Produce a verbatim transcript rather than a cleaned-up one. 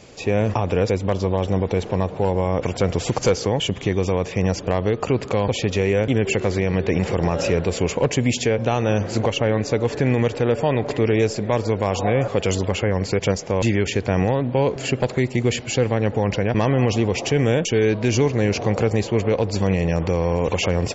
Adres jest bardzo ważny, bo to jest ponad połowa procentu sukcesu, szybkiego załatwienia sprawy. Krótko, co się dzieje i my przekazujemy te informacje do służb. Oczywiście dane zgłaszającego, w tym numer telefonu, który jest bardzo ważny, chociaż zgłaszający często dziwią się temu, bo w przypadku jakiegoś przerwania połączenia mamy możliwość czy my, czy dyżurny już konkretnej służby odzwonienia do zgłaszającego.